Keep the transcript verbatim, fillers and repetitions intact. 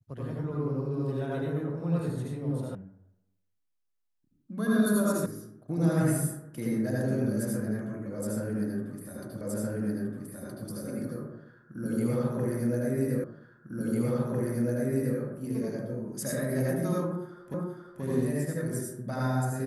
Por ejemplo, lo del arenero, ¿cómo les enseño a usar? Bueno, no es fácil. Una vez que el gato lo vas a ordenar porque lo vas a ordenar porque está, tú vas a ordenar porque está tu costadito, lo llevas corriendo al arenero, lo llevas corriendo al arenero y el gato, o sea, el gatito por inercia pues va a hacer